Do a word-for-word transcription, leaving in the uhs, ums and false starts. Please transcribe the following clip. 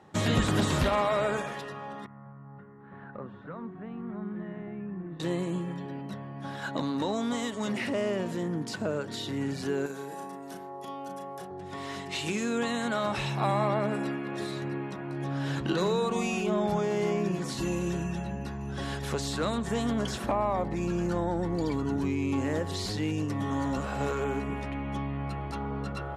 This is the start of something amazing, a moment when heaven touches earth. Here in our hearts, Lord, we are waiting for something that's far beyond what we have seen or heard.